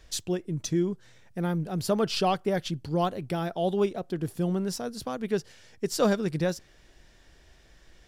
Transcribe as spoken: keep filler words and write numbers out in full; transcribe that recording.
split in two. And I'm I'm somewhat shocked they actually brought a guy all the way up there to film in this side of the spot because it's so heavily contested.